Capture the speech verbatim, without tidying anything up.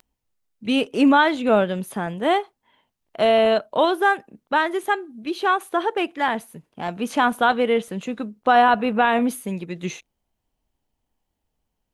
Bir imaj gördüm sende. Ee, o yüzden bence sen bir şans daha beklersin. Yani bir şans daha verirsin. Çünkü bayağı bir vermişsin gibi düşün.